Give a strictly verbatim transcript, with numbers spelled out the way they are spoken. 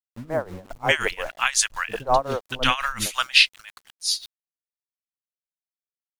Marian Isebrand, the daughter of, the daughter of Flemish immigrants.